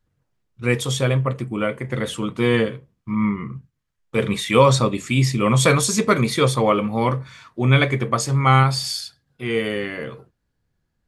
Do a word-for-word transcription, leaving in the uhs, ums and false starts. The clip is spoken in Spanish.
red social en particular que te resulte mm, perniciosa o difícil, o no sé, no sé si perniciosa o a lo mejor una en la que te pases más, eh,